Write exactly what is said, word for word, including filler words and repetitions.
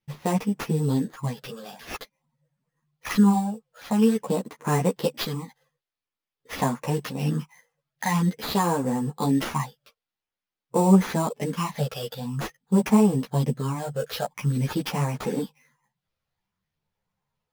a thirty-two month waiting list. Small, fully equipped private kitchen, self-catering, and shower room on site. All shop and cafe takings retained by the Borough Bookshop Community Charity.